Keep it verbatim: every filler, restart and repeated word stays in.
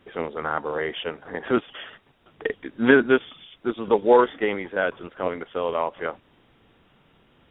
it was an aberration. It was, it, this this is the worst game he's had since coming to Philadelphia.